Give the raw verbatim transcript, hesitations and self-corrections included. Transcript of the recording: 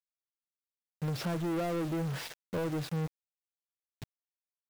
Nos ha ayudado Dios. Oh Dios mío.